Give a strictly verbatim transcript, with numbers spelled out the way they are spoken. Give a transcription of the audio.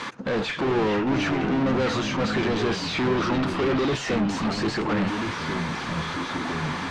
É, tipo, último, uma das últimas que a gente assistiu junto foi Adolescentes, não sei se eu conheço.